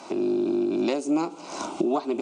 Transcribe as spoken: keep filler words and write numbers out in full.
اللازمه واحنا